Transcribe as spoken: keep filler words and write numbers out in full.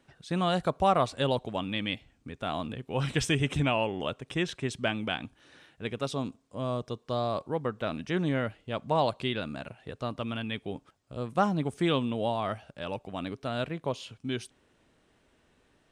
Siinä on ehkä paras elokuvan nimi, mitä on niinku oikeasti ikinä ollut, että Kiss Kiss Bang Bang. Eli tässä on uh, tota, Robert Downey junior ja Val Kilmer, ja tää on tämmönen niinku, uh, vähän niinku film noir-elokuva, niinku tämmönen rikosmyst...